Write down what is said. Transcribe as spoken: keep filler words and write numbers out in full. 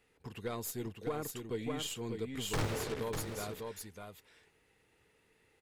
Portugal ser o quarto país onde a prevalência da obesidade